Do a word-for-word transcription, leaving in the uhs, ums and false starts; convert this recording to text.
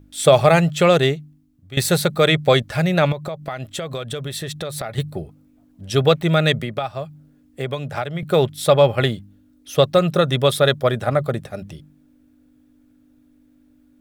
ସହରାଞ୍ଚଳରେ, ବିଶେଷକରି ପୈଥାନୀ ନାମକ ପାଞ୍ଚ ଗଜବିଶିଷ୍ଟ ଶାଢ଼ୀକୁ ଯୁବତୀମାନେ ବିବାହ ଏବଂ ଧାର୍ମିକ ଉତ୍ସବ ଭଳି ସ୍ୱତନ୍ତ୍ର ଦିବସରେ ପରିଧାନ କରିଥାନ୍ତି ।